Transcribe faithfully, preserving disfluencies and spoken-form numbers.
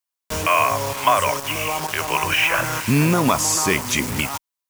Amarok Evolution. Não aceite mito.